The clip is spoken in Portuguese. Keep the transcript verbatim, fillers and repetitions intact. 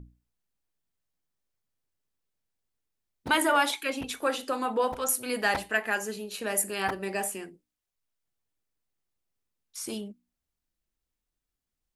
Mas eu acho que a gente cogitou uma boa possibilidade para caso a gente tivesse ganhado a Mega Sena. Sim.